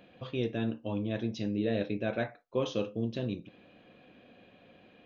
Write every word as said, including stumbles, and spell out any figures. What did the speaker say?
Teknologietan oinarritzen dira herritarrak ko sorkuntzan inplikatuta.